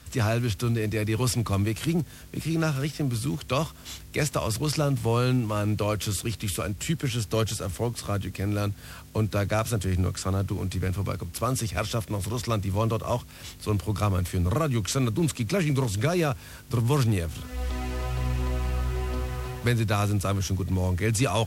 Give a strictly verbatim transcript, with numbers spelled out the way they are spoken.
Die halbe Stunde, in der die Russen kommen. Wir kriegen, wir kriegen nachher richtigen Besuch. Doch, Gäste aus Russland wollen mal ein deutsches, richtig so ein typisches deutsches Erfolgsradio kennenlernen. Und da gab es natürlich nur Xanadu und die werden vorbeikommen. zwanzig Herrschaften aus Russland, die wollen dort auch so ein Programm einführen. Radio Xanadunski, Klaschindrosgaya, Dvorzhnev. Wenn Sie da sind, sagen wir schon guten Morgen, gell? Sie auch.